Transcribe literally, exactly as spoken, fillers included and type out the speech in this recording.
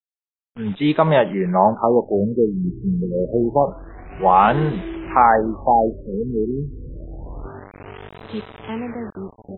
唔知今日元朗體育館嘅兒童遊戲室玩太快扯尾。